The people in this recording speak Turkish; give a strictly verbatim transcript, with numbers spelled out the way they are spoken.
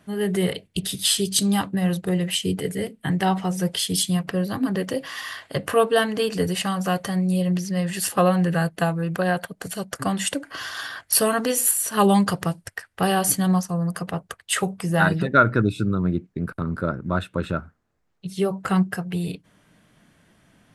O dedi iki kişi için yapmıyoruz böyle bir şey dedi. Yani daha fazla kişi için yapıyoruz ama dedi "E, problem değil dedi. Şu an zaten yerimiz mevcut falan dedi, hatta böyle bayağı tatlı tatlı konuştuk. Sonra biz salon kapattık. Bayağı sinema salonu kapattık. Çok güzeldi. Erkek arkadaşınla mı gittin kanka baş başa? Yok kanka, bir